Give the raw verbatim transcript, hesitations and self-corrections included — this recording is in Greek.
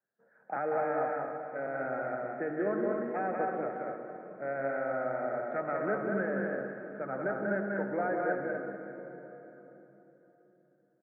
Αλλά ε, τελειώνει άδοξα. Ε, ξαναβλέπουμε, ξαναβλέπουμε τον Μπλάιμπερν